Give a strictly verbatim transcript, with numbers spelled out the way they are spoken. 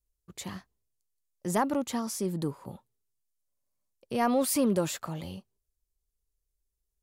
Zabručal si v duchu. Ja musím do školy.